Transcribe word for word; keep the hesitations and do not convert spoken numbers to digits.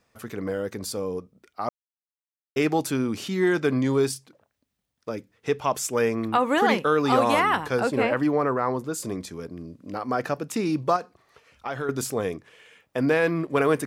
African American, so I was able to hear the newest like hip hop slang oh, really? pretty early oh, on because yeah. okay. you know everyone around was listening to it, and not my cup of tea, but I heard the slang. And then when I went to